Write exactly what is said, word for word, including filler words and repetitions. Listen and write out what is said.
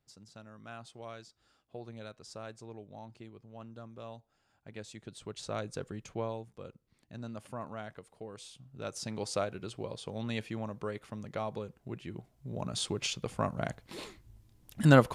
and center mass wise. Holding it at the sides a little wonky with one dumbbell. I guess you could switch sides every twelve, but and then the front rack, of course, that's single sided as well. So only if you want to break from the goblet would you want to switch to the front rack. And then of